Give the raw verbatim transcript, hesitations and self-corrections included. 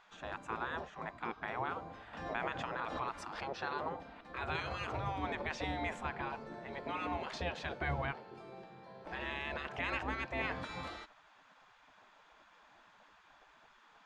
שיצא להם, שהוא נקרא Payware, באמת שעונה על כל הצרכים שלנו. אז היום אנחנו נפגשים עם ישראכרט, הם ייתנו לנו מכשיר של Payware, ונעדכן איך באמת יהיה.